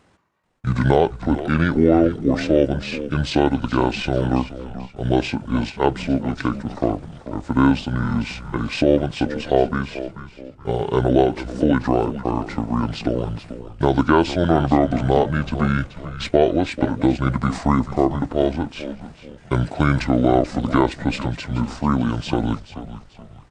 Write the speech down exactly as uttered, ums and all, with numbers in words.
You do not put any oil or solvents inside of the gas cylinder unless it is absolutely caked with carbon. If it is, then you use a solvent such as Hobby's uh, and allow it to fully dry prior to reinstalling. Now, the gas cylinder and barrel does not need to be spotless, but it does need to be free of carbon deposits and clean to allow for the gas piston to move freely inside of the